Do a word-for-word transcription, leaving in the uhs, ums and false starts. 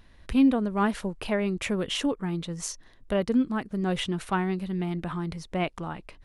Pinned on the rifle carrying true at short ranges, but I didn't like the notion of firing at a man behind his back like,